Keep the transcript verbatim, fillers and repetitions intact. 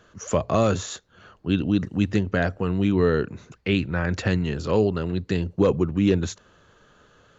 for us, we we we think back when we were eight, nine, ten years old, and we think, what would we understand